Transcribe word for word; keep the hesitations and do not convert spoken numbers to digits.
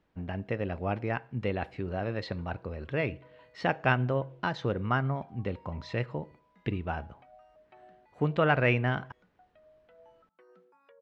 comandante de la guardia de la ciudad de desembarco del rey, sacando a su hermano del consejo privado. Junto a la reina